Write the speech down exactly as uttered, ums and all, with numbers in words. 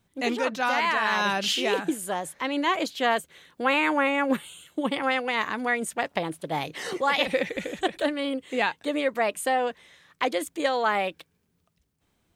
Good and job, good job, Dad. Dad. Jesus. Yeah. I mean, that is just wham, wham, wham, wham, wham, wham. I'm wearing sweatpants today. Like, I mean, yeah. give me a break. So I just feel like